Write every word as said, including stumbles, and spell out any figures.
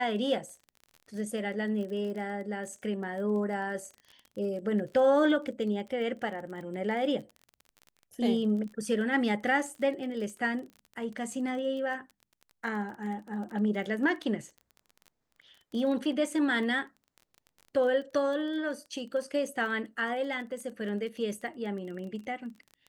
heladerías. Entonces eran las neveras, las cremadoras, eh, bueno, todo lo que tenía que ver para armar una heladería. Y Sí. me pusieron a mí atrás de- en el stand, ahí casi nadie iba a, a- a- a mirar las máquinas. Y un fin de semana, todo el- todos los chicos que estaban adelante se fueron de fiesta y a mí no me invitaron.